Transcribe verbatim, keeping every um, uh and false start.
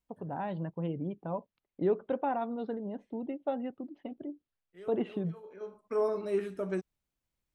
faculdade, na correria e tal. E eu que preparava meus alimentos tudo e fazia tudo sempre Eu, eu, parecido. eu, eu planejo talvez